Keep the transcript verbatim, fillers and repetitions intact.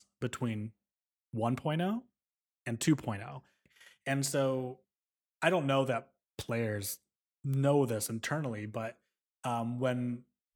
between one point oh and two point oh. And so I don't know that players know this internally, but um, when